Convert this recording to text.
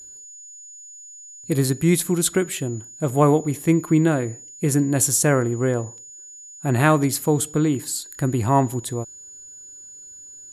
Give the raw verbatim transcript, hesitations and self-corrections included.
It is a beautiful description of why what we think we know isn't necessarily real, and how these false beliefs can be harmful to us.